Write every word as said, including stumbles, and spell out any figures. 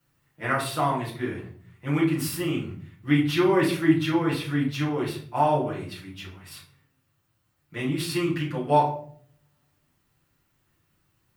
And our song is good. And we can sing, rejoice, rejoice, rejoice, always rejoice. Man, you've seen people walk